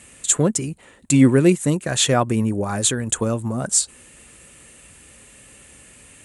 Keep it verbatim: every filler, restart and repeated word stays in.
twenty. Do you really think I shall be any wiser in twelve months?